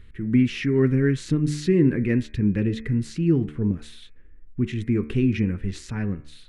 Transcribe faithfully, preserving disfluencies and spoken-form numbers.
to be sure there is some sin against him that is concealed from us, which is the occasion of his silence.